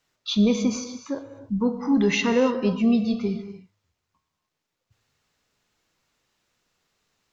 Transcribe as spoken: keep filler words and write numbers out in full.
qui nécessite beaucoup de chaleur et d'humidité.